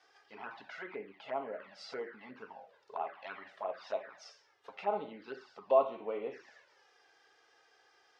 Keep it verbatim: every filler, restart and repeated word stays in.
you have to trigger your camera in a certain interval, like every five seconds. For Canon users, the budget way is